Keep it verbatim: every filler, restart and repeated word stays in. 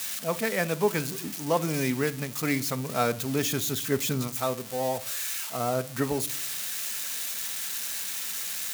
Okay, and the book is lovingly written, including some uh, delicious descriptions of how the ball uh, dribbles